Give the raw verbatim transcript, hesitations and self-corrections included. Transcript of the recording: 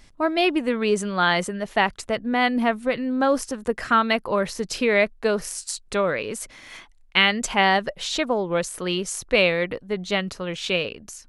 Or maybe the reason lies in the fact that men have written most of the comic or satiric ghost stories, and have chivalrously spared the gentler shades.